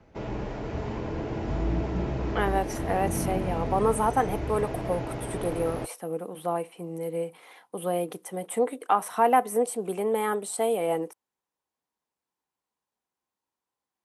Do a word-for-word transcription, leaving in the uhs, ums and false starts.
Evet, evet, şey ya, bana zaten hep böyle korkutucu geliyor, işte, böyle uzay filmleri, uzaya gitme. Çünkü as hâlâ bizim için bilinmeyen bir şey ya, yani